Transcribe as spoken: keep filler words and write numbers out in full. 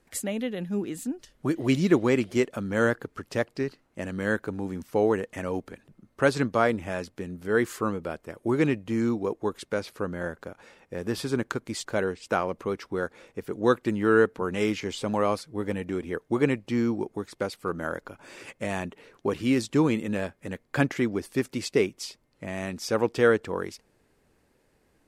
vaccinated and who isn't? We, we need a way to get America protected and America moving forward and open. President Biden has been very firm about that. We're going to do what works best for America. Uh, this isn't a cookie-cutter style approach where if it worked in Europe or in Asia or somewhere else, we're going to do it here. We're going to do what works best for America. And what he is doing in a in a country with fifty states and several territories,